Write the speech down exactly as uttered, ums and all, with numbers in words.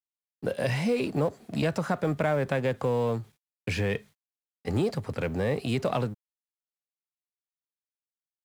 Hej, no ja to chápem práve tak ako, že nie je to potrebné, je to ale